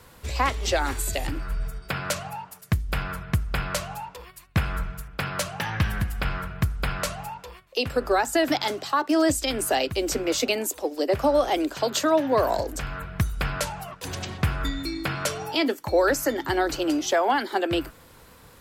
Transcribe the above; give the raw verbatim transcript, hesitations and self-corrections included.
Pat Johnston. A progressive and populist insight into Michigan's political and cultural world. And of course, an entertaining show on how to make